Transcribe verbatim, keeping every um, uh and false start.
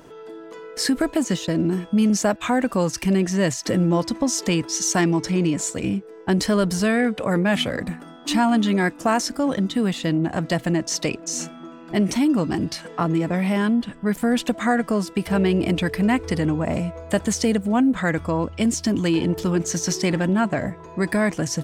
Superposition means that particles can exist in multiple states simultaneously until observed or measured, challenging our classical intuition of definite states. Entanglement, on the other hand, refers to particles becoming interconnected in a way that the state of one particle instantly influences the state of another, regardless of